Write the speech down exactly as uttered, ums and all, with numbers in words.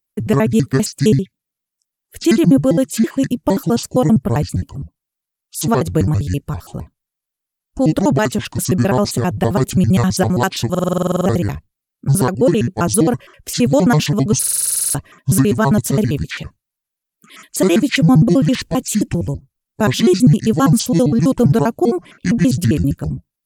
дорогих гостей. В тереме было тихо и пахло скорым праздником. Свадьбой моей пахло. Поутру батюшка собирался отдавать меня за младшего царя, за горе и позор всего нашего государства, за Ивана-царевича. Царевичем он был лишь по титулу. По жизни Иван слыл лютым дураком и бездельником.